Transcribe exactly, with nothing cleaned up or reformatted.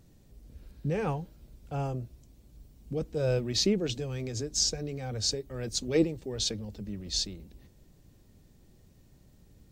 Now, um, what the receiver's doing is it's sending out a sig- or it's waiting for a signal to be received.